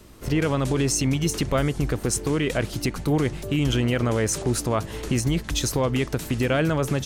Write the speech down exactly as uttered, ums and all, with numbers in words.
Зарегистрировано более семидесяти памятников истории, архитектуры и инженерного искусства. Из них к числу объектов федерального значения